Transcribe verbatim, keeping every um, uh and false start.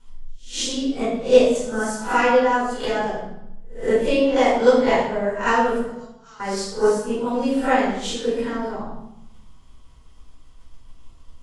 She and it must fight it out together. The thing that looked at her out of her eyes was the only friend she could count on.